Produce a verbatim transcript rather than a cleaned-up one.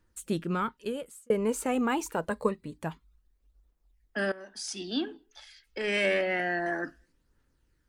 stigma e se ne sei mai stata colpita. Uh, sì, eh,